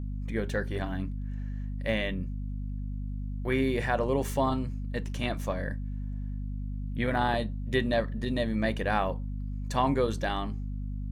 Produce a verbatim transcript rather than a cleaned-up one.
to go turkey hunting, and we had a little fun at the campfire. You and I didn't ever, didn't even make it out. Tom goes down.